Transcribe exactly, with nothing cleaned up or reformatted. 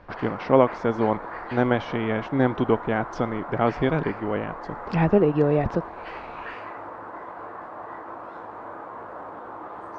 Most jön a salakszezon, nem esélyes, nem tudok játszani, de azért elég jól játszott. Hát elég jól játszott.